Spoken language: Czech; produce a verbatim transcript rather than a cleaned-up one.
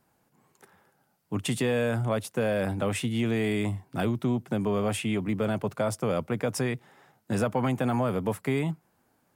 Určitě laďte další díly na YouTube nebo ve vaší oblíbené podcastové aplikaci. Nezapomeňte na moje webovky